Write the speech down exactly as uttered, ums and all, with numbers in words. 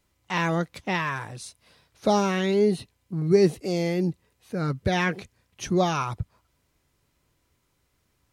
our cast finds within the backdrop